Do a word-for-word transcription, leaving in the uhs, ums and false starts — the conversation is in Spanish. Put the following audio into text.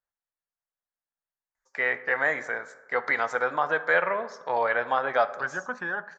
¿Qué, qué me dices? ¿Qué opinas? ¿Eres más de perros o eres más de Pues yo gatos? considero que